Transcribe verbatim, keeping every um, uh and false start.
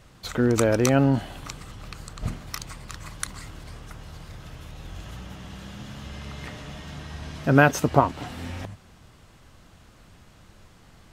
Screw that in. And that's the pump.